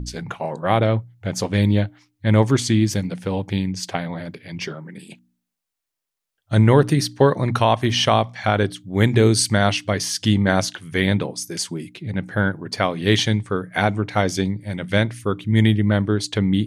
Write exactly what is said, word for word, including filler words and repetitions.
in Colorado, Pennsylvania, and overseas in the Philippines, Thailand, and Germany. A Northeast Portland coffee shop had its windows smashed by ski mask vandals this week in apparent retaliation for advertising an event for community members to meet